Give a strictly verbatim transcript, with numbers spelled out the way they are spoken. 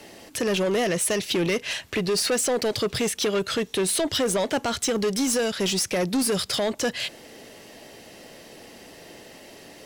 La journée à la salle Fiolet. Plus de soixante entreprises qui recrutent sont présentes à partir de dix heures et jusqu'à douze heures trente.